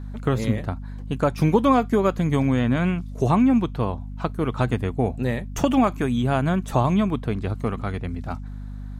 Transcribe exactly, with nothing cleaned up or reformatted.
그렇습니다. 예. 그러니까 중고등학교 같은 경우에는 고학년부터 학교를 가게 되고 네. 초등학교 이하는 저학년부터 이제 학교를 가게 됩니다.